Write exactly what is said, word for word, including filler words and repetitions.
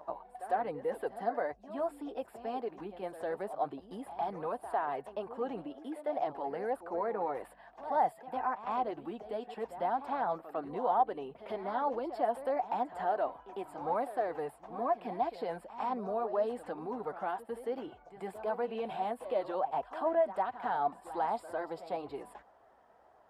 Starting this September, you'll see expanded weekend service on the east and north sides, including the Eastern and Polaris corridors. Plus, there are added weekday trips downtown from New Albany, Canal, Winchester, and Tuttle. It's more service, more connections, and more ways to move across the city. Discover the enhanced schedule at coda dot com slash service changes.